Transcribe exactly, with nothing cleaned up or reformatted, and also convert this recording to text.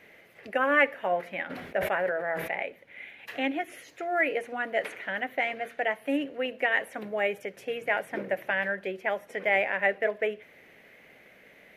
God called him the father of our faith. And his story is one that's kind of famous, but I think we've got some ways to tease out some of the finer details today. I hope it'll be